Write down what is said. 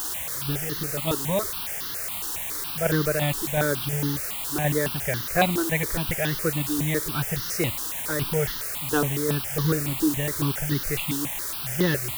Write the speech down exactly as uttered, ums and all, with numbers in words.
دەبێت دەبات بۆ بەڕێوەبەرایەتی باج و مالیاتەکان کارمەندەکە کاتێک ئایکۆ دەبینێت و ئەترسێت ئایکۆش دەڵێت بەهۆی مەدوودایەتەوە کەمێک کەشی زیادی